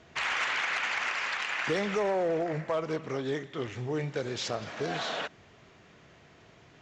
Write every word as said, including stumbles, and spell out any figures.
Tengo un par de proyectos muy interesantes